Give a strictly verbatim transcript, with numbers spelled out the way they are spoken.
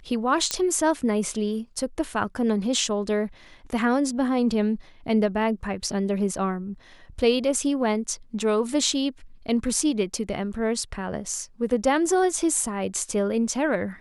He washed himself nicely, took the falcon on his shoulder, the hounds behind him, and the bagpipes under his arm, played as he went, drove the sheep, and proceeded to the emperor's palace, with the damsel at his side still in terror.